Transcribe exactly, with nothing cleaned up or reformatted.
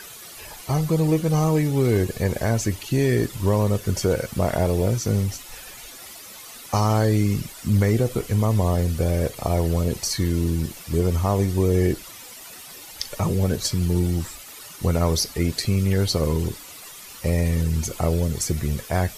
I'm going to live in Hollywood. And as a kid, growing up into my adolescence, I made up in my mind that I wanted to live in Hollywood. I wanted to move when I was eighteen years old, and I wanted to be an actor.